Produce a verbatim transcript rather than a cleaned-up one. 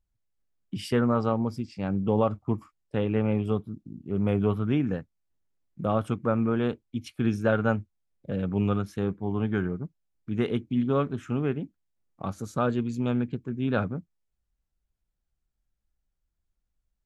işlerin azalması için yani dolar kur T L mevzuatı, mevzuatı değil de daha çok ben böyle iç krizlerden e, bunların sebep olduğunu görüyorum. Bir de ek bilgi olarak da şunu vereyim. Aslında sadece bizim memlekette değil abi.